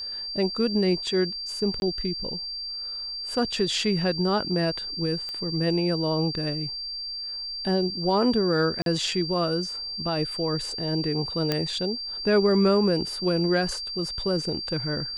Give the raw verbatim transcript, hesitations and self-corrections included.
and good-natured, simple people, such as she had not met with for many a long day. And wanderer as she was, by force and inclination, there were moments when rest was pleasant to her.